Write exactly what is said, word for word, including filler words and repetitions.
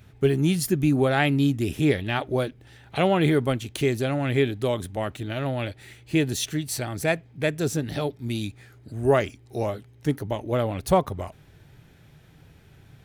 but it needs to be what I need to hear, not what I don't want to hear a bunch of kids. I don't want to hear the dogs barking. I don't want to hear the street sounds. That that doesn't help me write or think about what I want to talk about.